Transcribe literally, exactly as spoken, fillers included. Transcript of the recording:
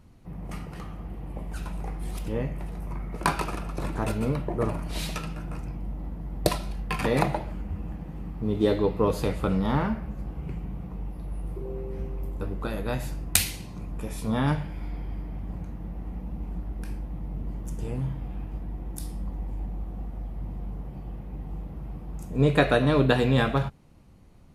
Oke, tekan ini, dorong. Oke, ini dia GoPro tujuh nya. Kita buka ya guys, case nya. Oke, ini katanya udah ini apa?